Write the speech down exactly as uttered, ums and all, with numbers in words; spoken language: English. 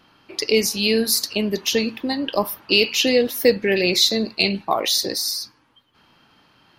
It is used in the treatment of atrial fibrillation in horses.